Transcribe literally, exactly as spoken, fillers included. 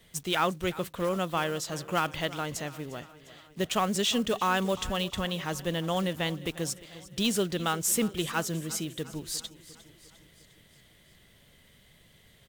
The outbreak of coronavirus has grabbed headlines everywhere. The transition to I M O twenty twenty has been a non-event because diesel demand simply hasn't received a boost.